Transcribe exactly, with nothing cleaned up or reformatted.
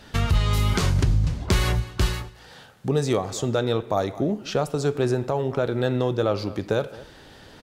Bună ziua, sunt Daniel Paicu și astăzi voi prezenta un clarinet nou de la Jupiter,